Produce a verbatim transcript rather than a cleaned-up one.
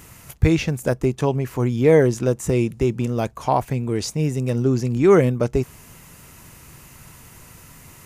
patients that they told me for years, let's say they've been like coughing or sneezing and losing urine, but they